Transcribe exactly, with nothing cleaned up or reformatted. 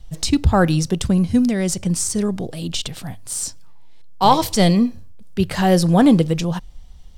two parties between whom there is a considerable age difference. Often because one individual